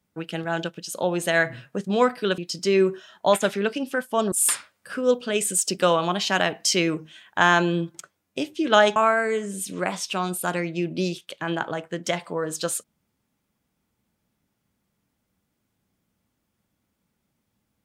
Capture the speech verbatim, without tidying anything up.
Weekend Roundup, which is always there with more cool of you to do. Also, if you're looking for fun, cool places to go, I want to shout out to, um, if you like bars, restaurants that are unique and that like the decor is just